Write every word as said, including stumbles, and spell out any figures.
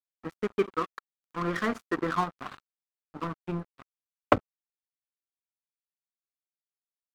de cette époque sont les restes des remparts, dont une